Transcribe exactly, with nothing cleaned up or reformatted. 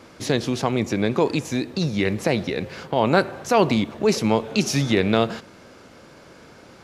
胜书上面只能够一直一延再延哦，那到底为什么一直延呢？